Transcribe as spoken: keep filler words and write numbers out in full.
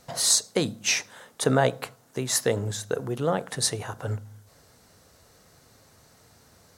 each to make these things that we'd like to see happen